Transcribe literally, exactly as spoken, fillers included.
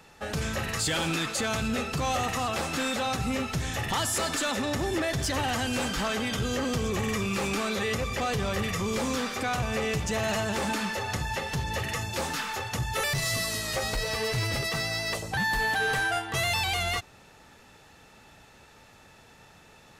चन चन कहत रही हस चहु में चान भइलू मुले पयबू काए जा